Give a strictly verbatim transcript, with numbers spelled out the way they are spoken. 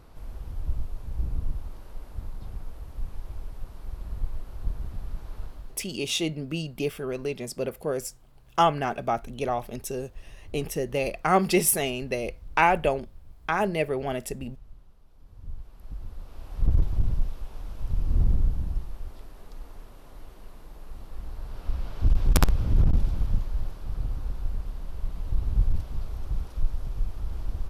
It shouldn't be different religions, but of course I'm not about to get off into into that. I'm just saying that I don't I never wanted to be